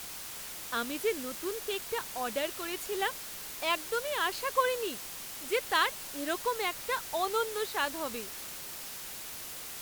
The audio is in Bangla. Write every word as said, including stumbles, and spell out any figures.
আমি যে নতুন কেকটা অর্ডার করেছিলাম একদমই আশা করিনি যে তার এরকম একটা অনন্য স্বাদ হবে!